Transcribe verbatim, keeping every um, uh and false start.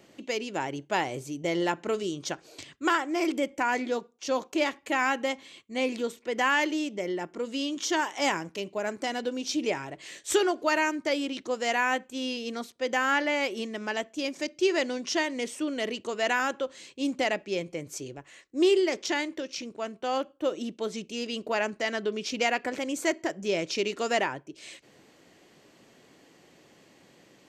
per i vari paesi della provincia. Ma nel dettaglio ciò che accade negli ospedali della provincia e anche in quarantena domiciliare. Sono quaranta i ricoverati in ospedale in malattie infettive, non c'è nessun ricoverato in terapia intensiva. millecentocinquantotto i positivi in quarantena domiciliare a Caltanissetta, dieci ricoverati.